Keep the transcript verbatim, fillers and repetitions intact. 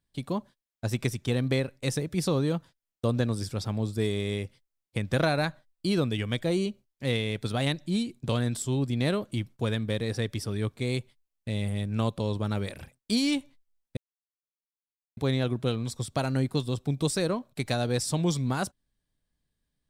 mágico. Así que si quieren ver ese episodio donde nos disfrazamos de gente rara y donde yo me caí, eh, pues vayan y donen su dinero y pueden ver ese episodio que eh, no todos van a ver. Y eh, pueden ir al grupo de alumnos paranoicos dos punto cero, que cada vez somos más.